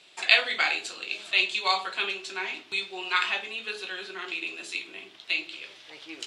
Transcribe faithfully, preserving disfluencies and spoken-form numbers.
Everybody to leave. Thank you all for coming tonight. We will not have any visitors in our meeting this evening. Thank you. Thank you.